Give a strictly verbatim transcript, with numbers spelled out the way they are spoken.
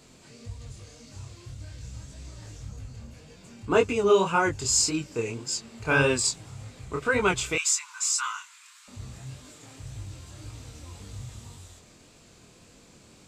Might be a little hard to see things, because we're pretty much facing the sun.